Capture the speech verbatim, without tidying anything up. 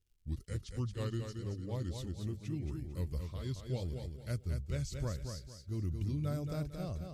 With expert guidance and a wide assortment of jewelry of the highest quality at the best price. Go to Blue Nile dot com